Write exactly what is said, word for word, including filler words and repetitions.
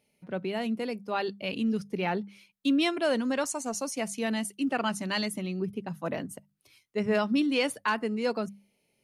propiedad intelectual e industrial y miembro de numerosas asociaciones internacionales en lingüística forense. Desde dos mil diez ha atendido con